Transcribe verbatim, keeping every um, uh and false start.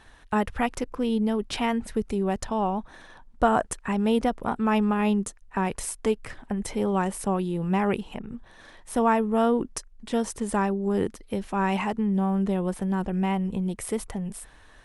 I had practically no chance with you at all, but I made up my mind I'd stick until I saw you marry him. So I wrote just as I would if I hadn't known there was another man in existence.